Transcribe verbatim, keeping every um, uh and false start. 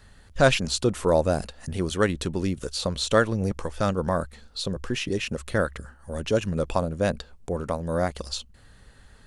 Passion stood for all that, and he was ready to believe that some startlingly profound remark, some appreciation of character, or a judgment upon an event, bordered on the miraculous.